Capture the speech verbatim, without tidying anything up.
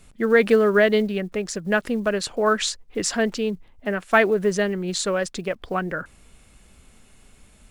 Your regular Red Indian thinks of nothing but his horse, his hunting, and a fight with his enemies so as to get plunder.